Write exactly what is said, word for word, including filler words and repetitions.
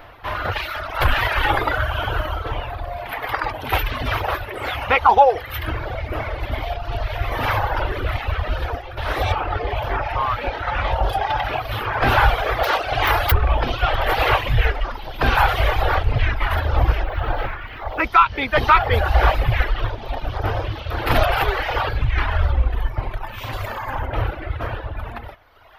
Make a hole. They got me, they got me.